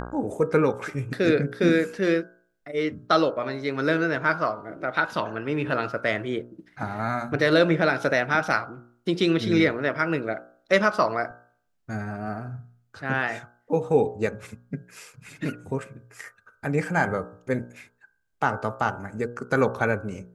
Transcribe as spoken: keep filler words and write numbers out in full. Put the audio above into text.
โอ้โหโคตรตลกเลย คือคือคือไอ้ตลกอะมันจริงๆมันเริ่มตั้งแต่ภาคสองอะแต่ภาคสองมันไม่มีพลังสแตนพี่ อ่มันาจะเริ่มมีพลังสแตนภาคสามจริงๆมันอืมชิงเหลี่ยมตั้งแต่ภาคหนึ่งละเอ้ยภาคสองละอ่าใช่โอ้โหอย่างโคตรอันนี้ขนาดแบบเป็นปากต่อปากนะยังตลกขนาดนี้